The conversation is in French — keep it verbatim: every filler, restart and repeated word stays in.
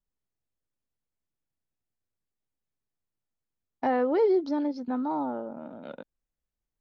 Euh, oui, oui, bien évidemment. euh,